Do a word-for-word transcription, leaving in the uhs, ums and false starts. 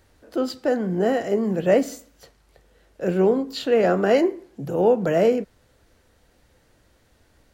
å spenne en vrest rundt sleda min. Da ble